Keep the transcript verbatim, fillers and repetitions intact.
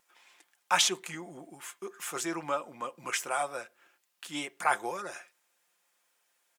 Acham que o, o, fazer uma, uma, uma estrada que é para agora